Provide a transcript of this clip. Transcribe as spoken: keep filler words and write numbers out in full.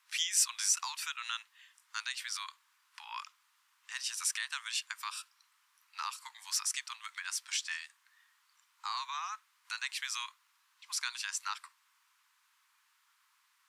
Piece und dieses Outfit und dann, dann denke ich mir so, boah, hätte ich jetzt das Geld, dann würde ich einfach nachgucken, wo es das gibt und würde mir das bestellen. Aber dann denke ich mir so, ich muss gar nicht erst nachgucken.